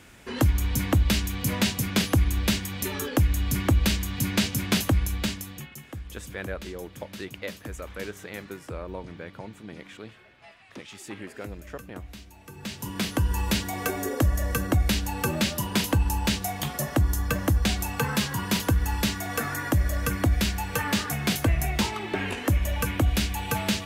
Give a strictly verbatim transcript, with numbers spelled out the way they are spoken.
Just found out the old Topdeck app has updated, so Amber's uh, logging back on for me actually. Can actually see who's going on the trip now.